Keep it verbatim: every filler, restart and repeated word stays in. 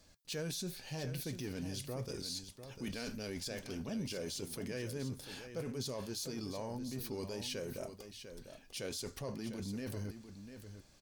Joseph had Joseph forgiven, had his, brothers. forgiven his brothers. We don't know exactly don't know when exactly Joseph when forgave Joseph them, forgave but it was obviously, it was long, obviously before, long they before they showed up. Joseph probably Joseph would never probably have... Would never have